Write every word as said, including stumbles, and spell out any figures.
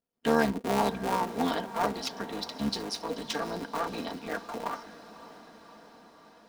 During World War One, artists produced engines for the German Army and Air Corps.